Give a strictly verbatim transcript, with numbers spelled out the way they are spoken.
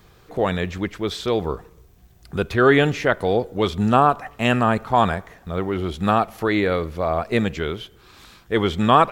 coinage, which was silver. The Tyrian shekel was not aniconic. In other words, it was not free of uh, images. It was not